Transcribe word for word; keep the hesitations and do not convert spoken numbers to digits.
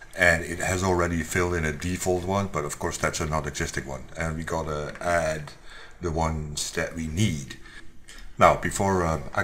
and it has already filled in a default one, but of course that's a not existing one, and we gotta add the ones that we need. Now, before um, I